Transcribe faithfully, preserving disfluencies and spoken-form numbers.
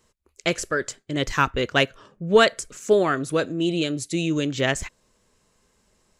expert in a topic? Like, what forms, what mediums do you ingest?